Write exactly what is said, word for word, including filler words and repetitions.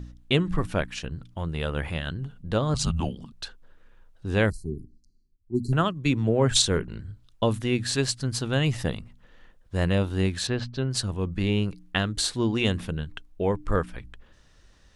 Imperfection, on the other hand, does annul it. Therefore, we cannot be more certain of the existence of anything than of the existence of a being absolutely infinite or perfect.